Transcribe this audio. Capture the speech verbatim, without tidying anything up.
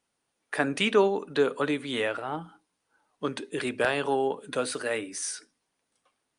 Cândido de Oliveira und Ribeiro dos Reis.